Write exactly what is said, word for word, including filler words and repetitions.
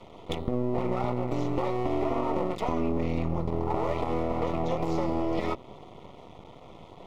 I will strike down upon thee with great vengeance and fury.